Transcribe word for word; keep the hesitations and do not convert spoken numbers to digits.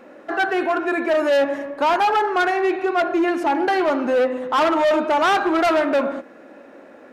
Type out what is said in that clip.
கொடுத்திருக்கிறது. கணவன் மனைவிக்கு மத்தியில் சண்டை வந்து அவன் ஒரு தலாக் விட வேண்டும்.